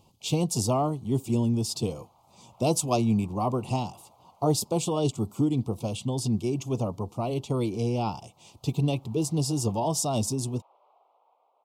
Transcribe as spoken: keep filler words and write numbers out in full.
Chances are you're feeling this too. That's why you need Robert Half. Our specialized recruiting professionals engage with our proprietary A I to connect businesses of all sizes with